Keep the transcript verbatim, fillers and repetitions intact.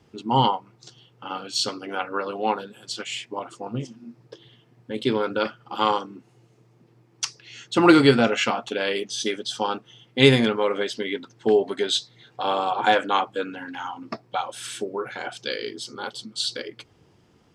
his mom. Uh, it was something that I really wanted, and so she bought it for me. Thank you, Linda. Um, so I'm going to go give that a shot today to see if it's fun. Anything that motivates me to get to the pool, because uh, I have not been there now in about four and a half days, and that's a mistake.